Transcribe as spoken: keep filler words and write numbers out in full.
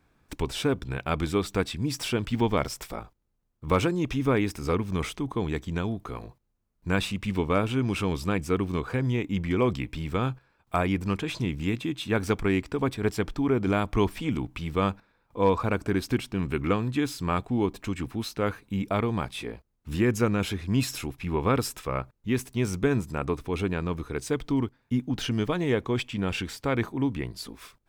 Potrzebne, aby zostać mistrzem piwowarstwa. Ważenie piwa jest zarówno sztuką, jak i nauką. Nasi piwowarzy muszą znać zarówno chemię i biologię piwa, a jednocześnie wiedzieć, jak zaprojektować recepturę dla profilu piwa o charakterystycznym wyglądzie, smaku, odczuciu w ustach i aromacie. Wiedza naszych mistrzów piwowarstwa jest niezbędna do tworzenia nowych receptur i utrzymywania jakości naszych starych ulubieńców.